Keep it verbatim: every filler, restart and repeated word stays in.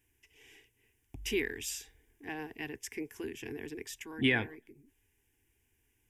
tears uh, at its conclusion. There's an extraordinary... Yeah.